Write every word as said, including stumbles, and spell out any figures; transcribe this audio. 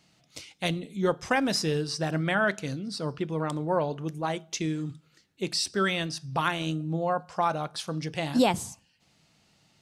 And your premise is that Americans or people around the world would like to experience buying more products from Japan. Yes.